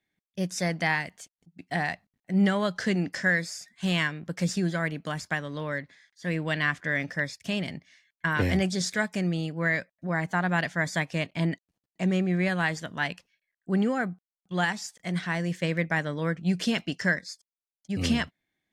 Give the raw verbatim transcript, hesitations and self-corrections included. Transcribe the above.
it said that uh, Noah couldn't curse Ham because he was already blessed by the Lord. So he went after and cursed Canaan. Um, yeah. And it just struck in me where, where I thought about it for a second, and it made me realize that, like, when you are blessed and highly favored by the Lord, you can't be cursed. You mm. can't